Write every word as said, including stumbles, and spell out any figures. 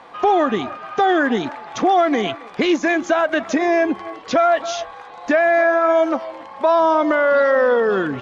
forty, thirty, twenty. He's inside the ten. Touchdown, Bombers!